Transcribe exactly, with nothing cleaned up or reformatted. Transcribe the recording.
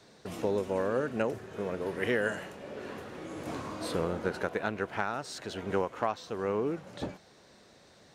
Boulevard. Nope, we want to go over here. So that's got the underpass because we can go across the road.